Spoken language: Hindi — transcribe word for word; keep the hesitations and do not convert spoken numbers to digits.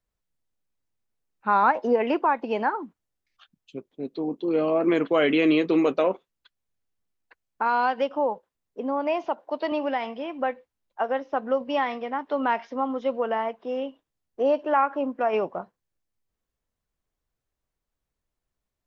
हाँ, ईयरली पार्टी है ना। अच्छा अच्छा, तो तो यार मेरे को आइडिया नहीं है, तुम बताओ। आ देखो, इन्होंने सबको तो नहीं बुलाएंगे, बट अगर सब लोग भी आएंगे ना तो मैक्सिमम मुझे बोला है कि एक लाख एम्प्लॉय होगा।